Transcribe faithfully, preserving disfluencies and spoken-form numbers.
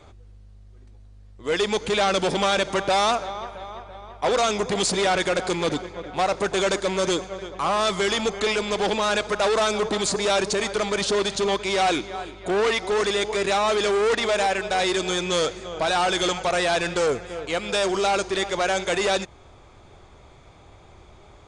വെളിമുക്കിലാണ് ബഹുമാനപ്പെട്ട ഔറാങ്കുട്ടി മുസ്ലിയാർ കിടക്കുന്നത്, മറപ്പെട്ട് കിടക്കുന്നത്. ആ വെളിമുക്കിൽ നിന്ന് ബഹുമാനപ്പെട്ട ഔറാങ്കുട്ടി മുസ്ലിയാർ ചരിത്രം പരിശോധിച്ചു നോക്കിയാൽ കോഴിക്കോടിലേക്ക് രാവിലെ ഓടി വരാറുണ്ടായിരുന്നു എന്ന് പല ആളുകളും പറയാറുണ്ട്. എന്തേ ഉള്ളാളത്തിലേക്ക് വരാൻ കഴിയാൻ